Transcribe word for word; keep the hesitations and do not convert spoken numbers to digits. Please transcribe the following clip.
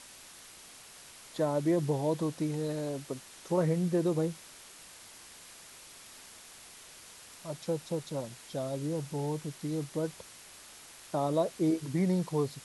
चाबियां बहुत होती है, बट थोड़ा हिंट दे दो भाई। अच्छा अच्छा अच्छा, चाबियां बहुत होती है बट ताला एक भी नहीं खोल सकते।